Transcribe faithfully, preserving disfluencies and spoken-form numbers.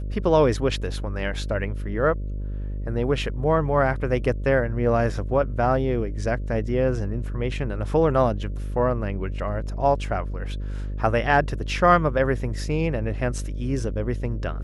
People always wish this when they are starting for Europe, and they wish it more and more after they get there and realize of what value exact ideas and information and a fuller knowledge of the foreign language are to all travelers, how they add to the charm of everything seen and enhance the ease of everything done.